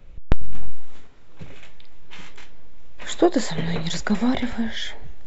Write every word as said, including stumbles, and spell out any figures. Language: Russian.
что ты со мной не разговариваешь